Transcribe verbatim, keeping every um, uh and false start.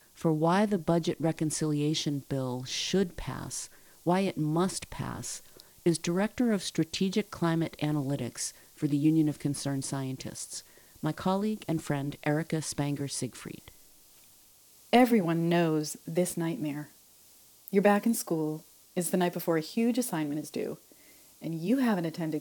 for why the budget reconciliation bill should pass, why it must pass, is Director of Strategic Climate Analytics for the Union of Concerned Scientists, my colleague and friend Erica Spanger-Siegfried. Everyone knows this nightmare. You're back in school, it's the night before a huge assignment is due, and you haven't attended